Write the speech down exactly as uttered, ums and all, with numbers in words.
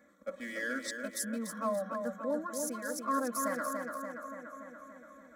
a few years. Its new home, the former Sears Auto Center.